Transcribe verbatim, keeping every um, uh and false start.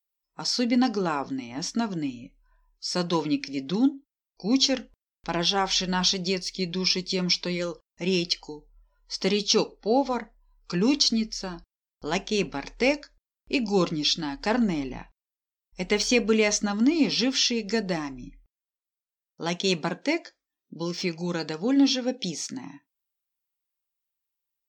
особенно главные, основные. Садовник-ведун, кучер, поражавший наши детские души тем, что ел редьку, старичок-повар, ключница, лакей Бартек и горничная Корнеля. Это все были основные, жившие годами. Лакей Бартек был фигура довольно живописная.